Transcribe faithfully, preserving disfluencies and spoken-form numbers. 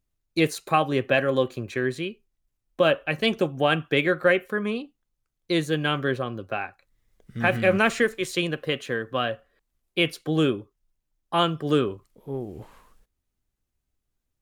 it's probably a better looking jersey. But I think the one bigger gripe for me is the numbers on the back. Mm-hmm. Have, I'm not sure if you've seen the picture, but it's blue on blue. Ooh.